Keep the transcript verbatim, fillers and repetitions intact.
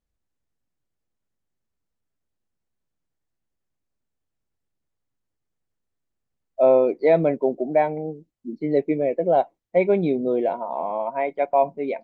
Ờ, yeah, mình cũng cũng đang định xin lời phim này, tức là thấy có nhiều người là họ hay cho con theo dõi